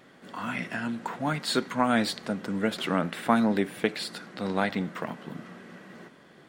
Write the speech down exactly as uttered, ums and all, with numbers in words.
I am quite surprised that the restaurant finally fixed the lighting problem.